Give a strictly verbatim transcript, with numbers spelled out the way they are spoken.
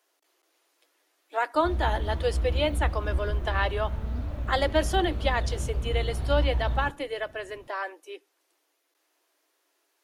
Racconta la tua esperienza come volontario. Alle persone piace sentire le storie da parte dei rappresentanti.